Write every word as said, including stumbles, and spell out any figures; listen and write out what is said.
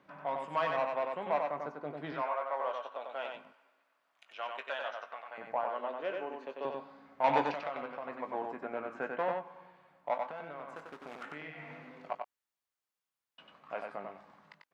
անցումային հատվածում մարդկանց հետ կնքվի ժամանակավոր աշխատանքային ժամկետային աշխատանքային պայմանագրեր, որից հետո ամբողջական մեխանիզմը գործի դնելուց հետո արդեն նրանց հետ կնքվի այսքանը։